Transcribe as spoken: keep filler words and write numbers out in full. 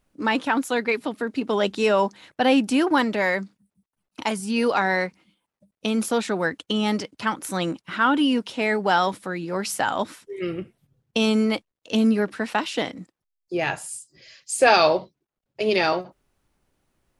my counselor, grateful for people like you. But I do wonder, as you are in social work and counseling, how do you care well for yourself mm-hmm. in in your profession? Yes. So, you know,